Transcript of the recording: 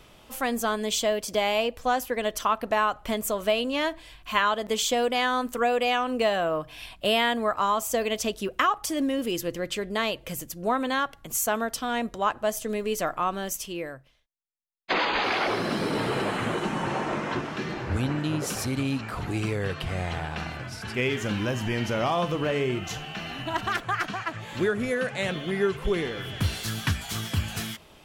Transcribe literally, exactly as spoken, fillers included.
Friends on the show today. Plus, we're going to talk about Pennsylvania. How did the showdown, throwdown go? And we're also going to take you out to the movies with Richard Knight because it's warming up and summertime. Blockbuster movies are almost here. Windy City Queercast. Gays and lesbians are all the rage. We're here and we're queer.